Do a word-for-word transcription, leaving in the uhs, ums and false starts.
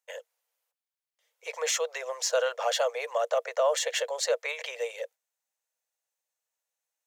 है। एक में शुद्ध एवं सरल भाषा में माता पिता और शिक्षकों से अपील की गई है।